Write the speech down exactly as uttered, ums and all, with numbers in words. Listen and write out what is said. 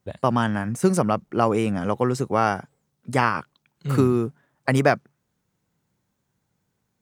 ประมาณนั้นซึ่งสำหรับเราเองอ่ะเราก็รู้สึกว่ายากคืออันนี้แบบ